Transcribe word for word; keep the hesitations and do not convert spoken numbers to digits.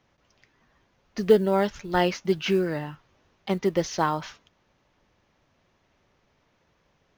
To the north lies the Jura, and to the south